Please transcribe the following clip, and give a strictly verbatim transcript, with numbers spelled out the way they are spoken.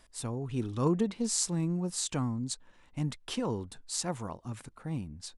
So he loaded his sling with stones and killed several of the cranes.